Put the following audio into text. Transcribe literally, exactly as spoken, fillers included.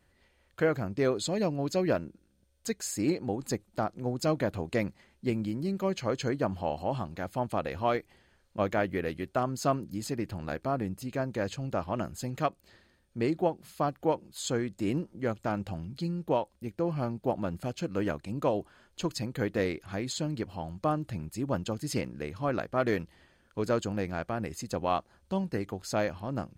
佢又強調，所有澳洲人即使冇直達澳洲嘅途徑，仍然應該採取任何可行嘅方法離開。外界越嚟越擔心以色列同黎巴嫩之間嘅衝突可能升級。美國、法國、瑞典、約旦同英國亦都向國民發出旅遊警告，促請佢哋喺商業航班停止運作之前離開黎巴嫩。澳洲總理艾巴尼斯就話，當地局勢可能